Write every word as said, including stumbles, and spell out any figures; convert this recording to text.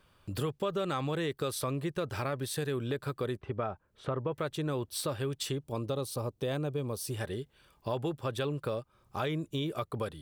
ଧ୍ରୁପଦ ନାମରେ ଏକ ସଙ୍ଗୀତ ଧାରା ବିଷୟରେ ଉଲ୍ଲେଖ କରିଥିବା ସର୍ବପ୍ରାଚୀନ ଉତ୍ସ ହେଉଛି ପନ୍ଦର ଶହ ତେୟାନବେ ମସିହାରେ ଅବୁ ଫଜଲ୍‌ଙ୍କ 'ଆଇନ୍-ଇ-ଅକ୍‌ବରୀ' ।